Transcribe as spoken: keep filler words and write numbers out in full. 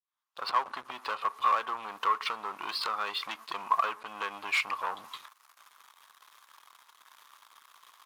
Das Hauptgebiet der Verbreitung in Deutschland und Österreich liegt im alpenländischen Raum.